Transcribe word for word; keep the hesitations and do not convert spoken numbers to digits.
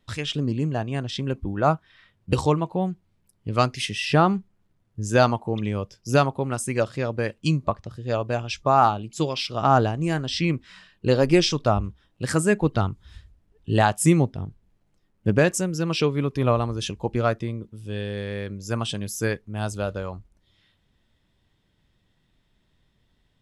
אך יש למילים להניע אנשים לפעולה בכל מקום, הבנתי ששם זה המקום להיות. זה המקום להשיג הכי הרבה אימפקט, הכי הרבה השפעה, ליצור השראה, להניע אנשים, לרגש אותם, לחזק אותם, להעצים אותם. ובעצם זה מה שהוביל אותי לעולם הזה של קופירייטינג, וזה מה שאני עושה מאז ועד היום.